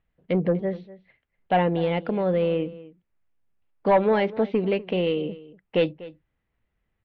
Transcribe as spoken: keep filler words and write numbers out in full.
Entonces, para mí era como de, ¿cómo es posible que, que